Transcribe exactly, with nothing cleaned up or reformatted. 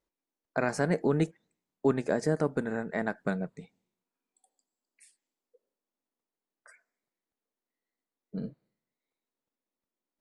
Rasanya unik, unik aja atau beneran enak banget nih? Hmm.